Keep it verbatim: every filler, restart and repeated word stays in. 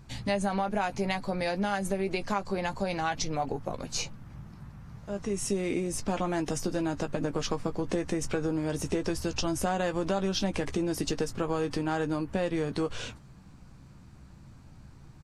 ne znam, obrati nekome od nas da vidi kako i na koji način mogu pomoći. Ti si iz parlamenta studenta Pedagoškog fakulteta ispred Univerziteta Istočno Sarajevo. Da li još neke aktivnosti ćete sprovoditi u narednom periodu?